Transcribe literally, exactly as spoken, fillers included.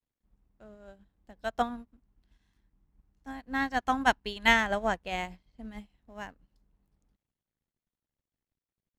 เออแต่ก็ต้องน่าน่าจะต้องแบบปีหน้าแล้วว่ะแกใช่ไหมเพราะว่า